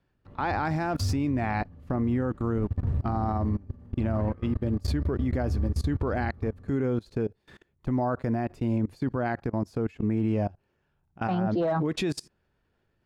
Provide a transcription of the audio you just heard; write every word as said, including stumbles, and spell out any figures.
I, I have seen that from your group. Um, you know, you've been super, you guys have been super active. Kudos to, to Mark and that team, super active on social media. Thank um, you. Which is,